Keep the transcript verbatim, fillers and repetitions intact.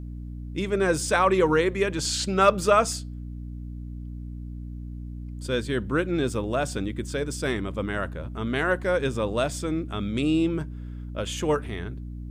Even as Saudi Arabia just snubs us. It says here, Britain is a lesson. You could say the same of America. America is a lesson, a meme, a shorthand